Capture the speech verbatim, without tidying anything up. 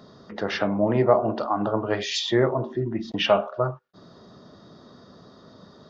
Victor Chamouni war unter anderem Regisseur und Filmwissenschaftler.